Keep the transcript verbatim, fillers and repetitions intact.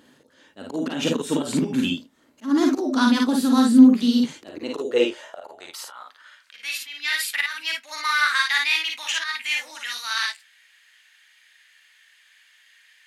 Tak koukám, že jako jsou vás nudlí. Já nekoukám, jako jsou vás nudlí. Tak nekoukej a koukej psát. Ty bys mi měl správně pomáhat a ne mi pořád vyhudovat.